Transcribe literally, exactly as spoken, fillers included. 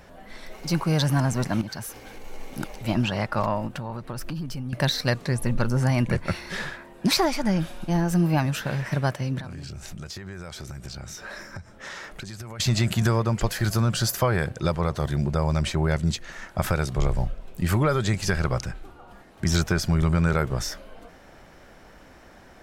Dziękuję, że znalazłeś dla mnie czas. No, wiem, że jako czołowy polski dziennikarz śledczy jesteś bardzo zajęty. No siadaj, siadaj. Ja zamówiłam już herbatę i brownie. Dla ciebie zawsze znajdę czas. Przecież to właśnie dzięki dowodom potwierdzonym przez twoje laboratorium udało nam się ujawnić aferę zbożową. I w ogóle to dzięki za herbatę. Widzę, że to jest mój ulubiony rogos.